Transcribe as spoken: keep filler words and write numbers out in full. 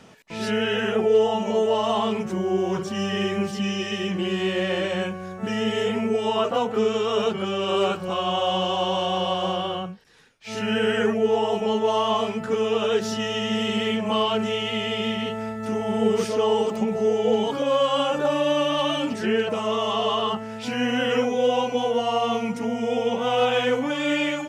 使我们望主荆棘面，领我到各个他，使我们望可喜玛尼，主受痛苦何等之大，使我们望主爱为